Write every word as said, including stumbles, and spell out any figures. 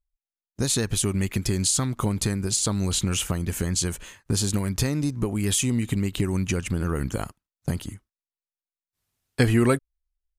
This episode may contain some content that some listeners find offensive. This is not intended, but we assume you can make your own judgment around that. Thank you. If you would like